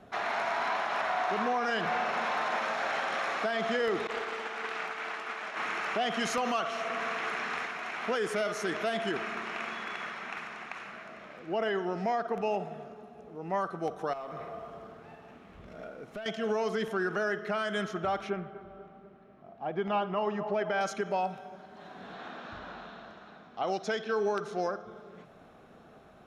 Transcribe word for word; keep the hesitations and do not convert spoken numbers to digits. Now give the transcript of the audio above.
Good morning. Thank you. Thank you so much. Please have a seat. Thank you. What a remarkable, remarkable crowd. Uh, thank you, Rosie, for your very kind introduction. I did not know you play basketball. I will take your word for it.